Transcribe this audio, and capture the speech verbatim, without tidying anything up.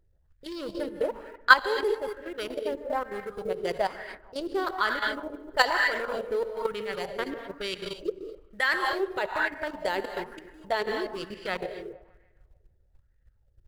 ఈ యుద్ధంలో అతోడి శత్రు రెండు వైపులా ఊగుతున్న గద ఇంకా అలుగులు కళ కొలవలతో కూడిన రథాన్ని ఉపయోగించి దానిపై పట్టణంపై దాడి చేసి దానిని వేధించాడు.